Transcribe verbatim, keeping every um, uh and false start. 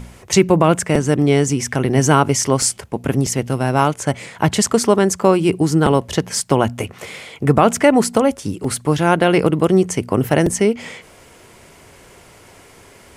Tři pobaltské země získaly nezávislost po první světové válce a Československo ji uznalo před sto lety. K baltskému století uspořádali odborníci konferenci,